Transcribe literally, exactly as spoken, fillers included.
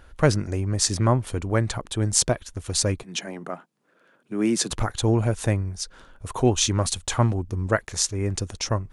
Presently Missus Mumford went up to inspect the forsaken chamber. Louise had packed all her things. Of course she must have tumbled them recklessly into the trunk.